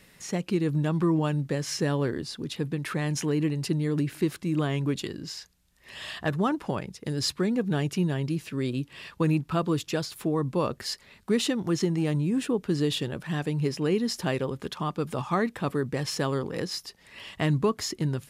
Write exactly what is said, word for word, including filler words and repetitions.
consecutive number one bestsellers, which have been translated into nearly fifty languages. At one point, in the spring of nineteen ninety-three, when he'd published just four books, Grisham was in the unusual position of having his latest title at the top of the hardcover bestseller list and books in the